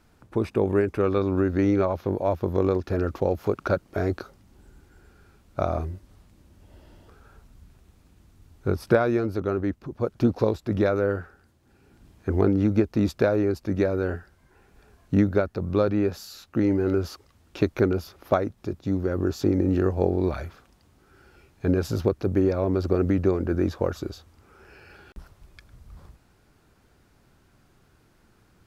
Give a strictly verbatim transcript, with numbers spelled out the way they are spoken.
pushed over into a little ravine off of, off of a little ten or twelve foot cut bank. Um, the stallions are going to be put too close together, and when you get these stallions together, you got the bloodiest, screamingest, kickingest fight that you've ever seen in your whole life. And this is what the B L M is going to be doing to these horses.